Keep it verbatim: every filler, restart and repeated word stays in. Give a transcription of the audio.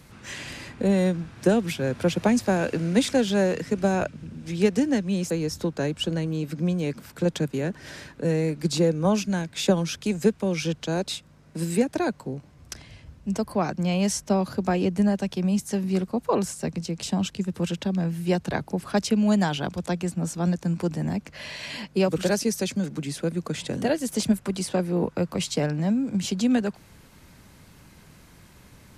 Dobrze, proszę Państwa, myślę, że chyba jedyne miejsce jest tutaj, przynajmniej w gminie w Kleczewie, gdzie można książki wypożyczać w wiatraku. Dokładnie. Jest to chyba jedyne takie miejsce w Wielkopolsce, gdzie książki wypożyczamy w wiatraku, w chacie młynarza, bo tak jest nazwany ten budynek. I oprócz... Bo teraz jesteśmy w Budzisławiu Kościelnym. Teraz jesteśmy w Budzisławiu Kościelnym. Siedzimy do